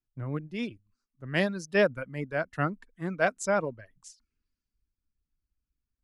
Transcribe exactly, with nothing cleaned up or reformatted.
No, indeed. The man is dead that made that trunk and that saddlebags.